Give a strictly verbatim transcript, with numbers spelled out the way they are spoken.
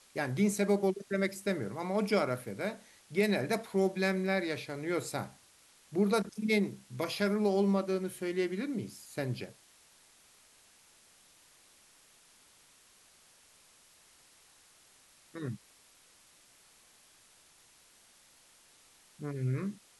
Yani din sebep olur demek istemiyorum ama o coğrafyada genelde problemler yaşanıyorsa burada dinin başarılı olmadığını söyleyebilir miyiz sence? Hı hı. Hı.